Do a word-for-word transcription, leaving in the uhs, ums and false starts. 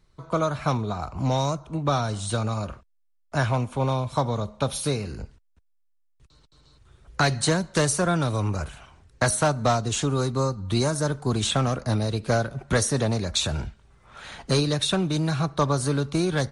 সকলৰ হামলা মত বাইশ জনৰ এখন ফোন খবৰত তফসিল আজ্জা তেসরা নভেম্বর এসাদ বাদ শুরু হইব দুই হাজার কুড়ি সনের আমেরিকার প্রেসিডেন্ট ইলেকশন এই ইলেকশন বিন্যাহত তবাজুলতি